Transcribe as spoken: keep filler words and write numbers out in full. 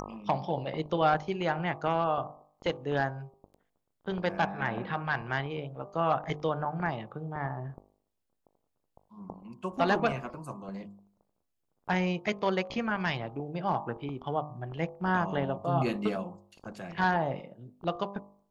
ของผมไอตัวที่เลี้ยงเนี่ยก็เจ็ดเดือนเพิ่งไปตัดไหมทำหมันมานี่เอง แล้วก็ไอตัวน้องใหม่อ่ะเพิ่งมาตัวตผู้อนแรตัวกว่าเมียครับทั้งสองตัวนี้ไอไอตัวเล็กที่มาใหม่เนี่ยดูไม่ออกเลยพี่ เพราะว่ามันเล็กมาอ๋อกเลยแล้วเพิ่ก็งเดือนเพิ่เดีงยวเข้าใจใช่ แล้วก็